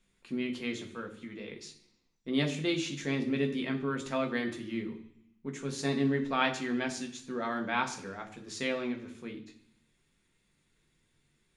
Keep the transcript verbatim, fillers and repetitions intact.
communication for a few days. And yesterday she transmitted the Emperor's telegram to you, which was sent in reply to your message through our ambassador after the sailing of the fleet.